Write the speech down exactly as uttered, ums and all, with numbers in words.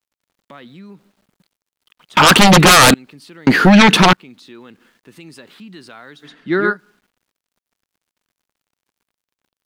by you talking to God and considering who you're talking to and the things that He desires, you're